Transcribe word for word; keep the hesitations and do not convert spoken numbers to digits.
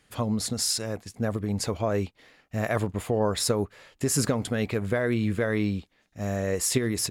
homelessness. Uh, it's never been so high uh, ever before. So this is going to make a very, very uh, serious